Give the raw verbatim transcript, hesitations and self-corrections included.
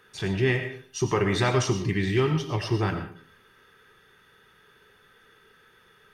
L'estranger supervisava subdivisions al Sudan.